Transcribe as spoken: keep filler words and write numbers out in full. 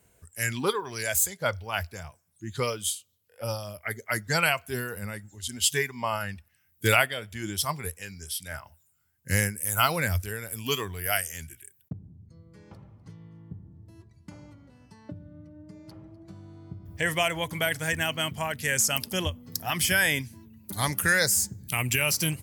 And literally, I think I blacked out because uh, I, I got out there and I was in a state of mind that I got to do this. I'm going to end this now. And and I went out there and, and literally I ended it. Hey, everybody. Welcome back to the Hayden Outbound Podcast. I'm Philip. I'm Shane. I'm Chris. I'm Justin.